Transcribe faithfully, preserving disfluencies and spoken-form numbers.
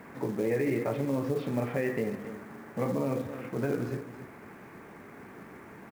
كوبايه يا ريت عشان ما نوصلش لمرحله تاني. ربنا يستر وده